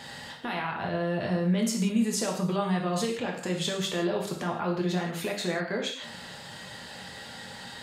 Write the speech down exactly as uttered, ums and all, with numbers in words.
Nou ja, uh, mensen die niet hetzelfde belang hebben als ik, laat ik het even zo stellen. Of dat nou ouderen zijn of flexwerkers.